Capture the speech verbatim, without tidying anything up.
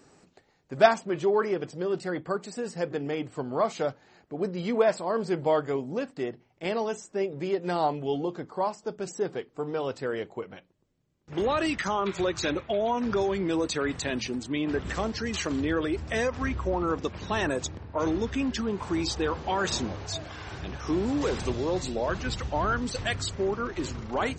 The vast majority of its military purchases have been made from Russia, but with the U S arms embargo lifted, analysts think Vietnam will look across the Pacific for military equipment. Bloody conflicts and ongoing military tensions mean that countries from nearly every corner of the planet are looking to increase their arsenals. And who, as the world's largest arms exporter, is right